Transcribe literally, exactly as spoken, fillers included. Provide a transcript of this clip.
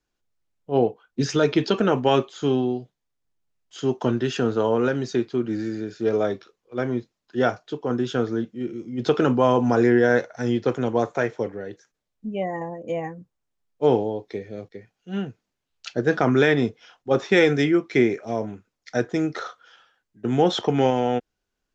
Oh, it's like you're talking about two two conditions, or let me say two diseases. Yeah, like let me yeah, two conditions. Like you, you're talking about malaria and you're talking about typhoid, right? Yeah, yeah. Oh, okay, okay. Hmm. I think I'm learning. But here in the U K, um, I think the most common